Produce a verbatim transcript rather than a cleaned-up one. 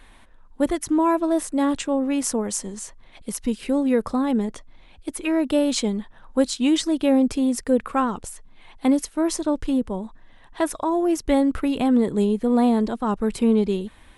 With its marvelous natural resources, its peculiar climate, its irrigation, which usually guarantees good crops, and its versatile people, has always been preeminently the land of opportunity.